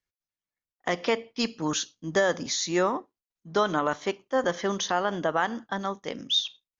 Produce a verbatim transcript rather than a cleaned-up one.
Aquest tipus d'edició dóna l'efecte de fer un salt endavant en el temps.